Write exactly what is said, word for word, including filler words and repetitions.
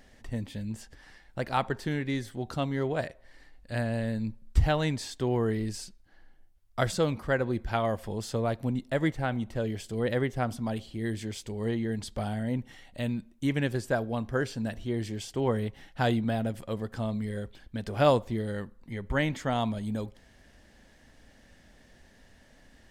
tensions, like opportunities will come your way. And telling stories are so incredibly powerful. So like when you, every time you tell your story, every time somebody hears your story, you're inspiring. And even if it's that one person that hears your story, how you might have overcome your mental health, your your brain trauma, you know,